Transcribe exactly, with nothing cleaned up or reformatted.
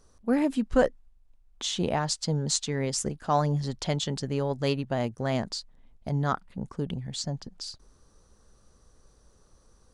Where have you put—" she asked him mysteriously, calling his attention to the old lady by a glance, and not concluding her sentence.